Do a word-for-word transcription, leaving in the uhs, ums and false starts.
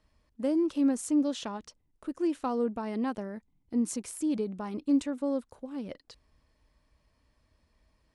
Then came a single shot, quickly followed by another, and succeeded by an interval of quiet.